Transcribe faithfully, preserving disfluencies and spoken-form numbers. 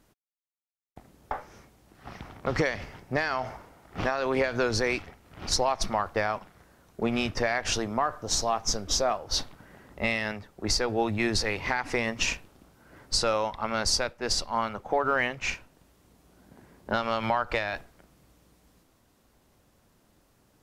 Okay, now, now that we have those eight slots marked out, we need to actually mark the slots themselves. And we said we'll use a half inch. So I'm going to set this on the quarter inch, and I'm going to mark at